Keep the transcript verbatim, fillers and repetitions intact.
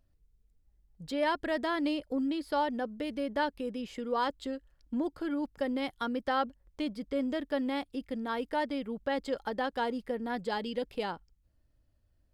जयाप्रदा ने उन्नी सौ नब्बे दे द्हाके दी शुरुआत च मुक्ख रूप कन्नै अमिताभ ते जितेंद्र कन्नै इक नायिका दे रूपै च अदाकारी करना जारी रक्खेआ।